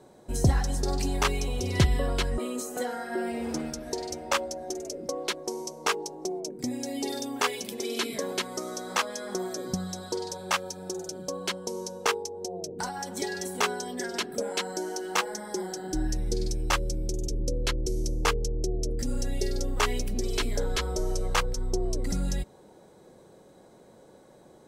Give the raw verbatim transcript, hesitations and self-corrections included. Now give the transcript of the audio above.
Sabe smoking real this time. Girl, you wake me up. I just wanna cry. Girl, you wake me up. Girl.